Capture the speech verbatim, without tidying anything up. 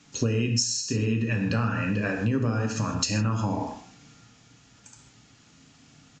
played, stayed, and dined at nearby Fontana Hall.